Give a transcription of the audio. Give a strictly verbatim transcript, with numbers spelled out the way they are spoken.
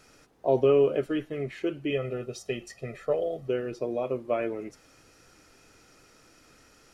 Although everything should be under the state's control, there is a lot of violence.